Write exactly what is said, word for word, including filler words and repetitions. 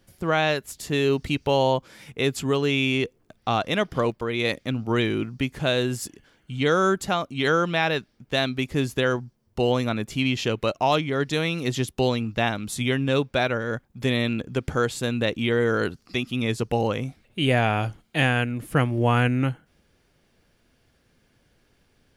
threats to people, it's really uh, inappropriate and rude because you're tell you're mad at them because they're bullying on a T V show, but all you're doing is just bullying them. So you're no better than the person that you're thinking is a bully. Yeah, and from one